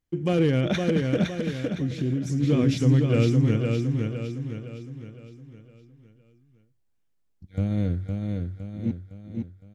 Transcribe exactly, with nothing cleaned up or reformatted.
Var ya, var ya, var ya. O şerefsizi de haşlamak lazım ya, lazım ya, lazım ya, lazım ya. Ha, ha, ha, ha.